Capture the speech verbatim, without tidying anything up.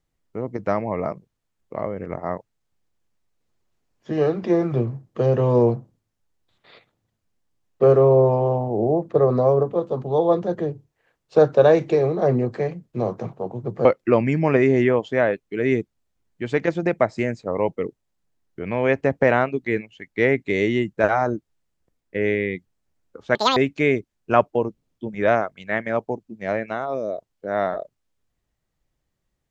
Eso es lo que estábamos hablando. A ver, relajado. Sí, yo entiendo, pero, pero, uh, pero no, bro, pero tampoco aguanta que, o sea, estar ahí que un año, ¿qué? No, tampoco, que pa- Pues lo mismo le dije yo, o sea, yo le dije, yo sé que eso es de paciencia, bro, pero yo no voy a estar esperando que no sé qué, que ella y tal, eh, o sea, que hay que la oportunidad, a mí nadie me da oportunidad de nada, o sea,